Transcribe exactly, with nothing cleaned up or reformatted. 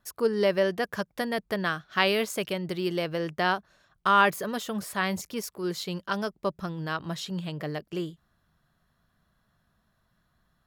School ꯂꯦꯚꯦꯜꯗ ꯈꯛꯇ ꯅꯠꯇꯅ higher secondary ꯂꯦꯚꯦꯜꯗ arts ꯑꯃꯁꯨꯡ ꯁꯥꯏꯟꯁꯀꯤ ꯁ꯭ꯀꯨꯜꯁꯤꯡ ꯑꯉꯛꯄ ꯐꯪꯅ ꯃꯁꯤꯡ ꯍꯦꯟꯒꯠꯂꯛꯂꯤ꯫